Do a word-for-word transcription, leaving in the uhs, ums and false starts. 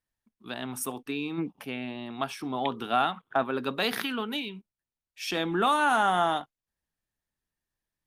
והם מסורתיים כמשהו מאוד רע, אבל לגבי חילונים, שהם לא